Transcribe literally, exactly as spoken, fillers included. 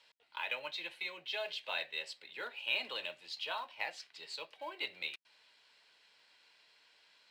I don't want you to feel judged by this, but your handling of this job has disappointed me.